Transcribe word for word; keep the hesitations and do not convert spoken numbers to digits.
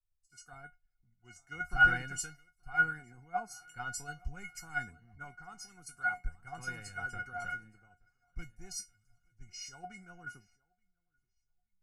described was good for Tyler Anderson. Tyler, you know, who else? Consolin. Blake Trinan. No, Consolin was a draft pick. Consolin oh, yeah, was a guy yeah, that drafted right. and developed. But this, the Shelby Millers of